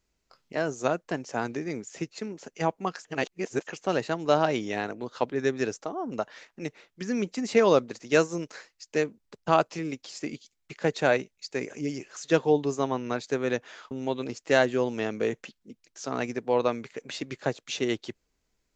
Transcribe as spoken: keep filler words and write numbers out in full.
Ya zaten sen dediğin gibi seçim yapmak isteyen herkese kırsal yaşam daha iyi yani. Bunu kabul edebiliriz, tamam da. Hani bizim için şey olabilir. Yazın işte tatillik işte iki- birkaç ay işte y- y- sıcak olduğu zamanlar işte böyle modun ihtiyacı olmayan böyle piknik sonra gidip oradan bir, bir şey birkaç bir şey ekip